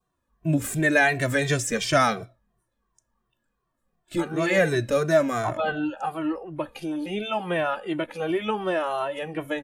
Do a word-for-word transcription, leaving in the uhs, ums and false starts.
מופנה ליאנג אבנג'רס ישר. כאילו לא ילד, אתה יודע מה. אבל, אבל הוא בכללי לא מה, היא בכללי לא מה יאנג אבנג'רס.